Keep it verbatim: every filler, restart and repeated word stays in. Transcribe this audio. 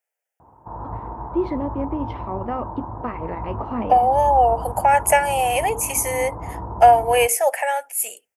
历史那边被炒到一百来块耶。哦，很夸张耶！因为其实，呃，我也是有看到几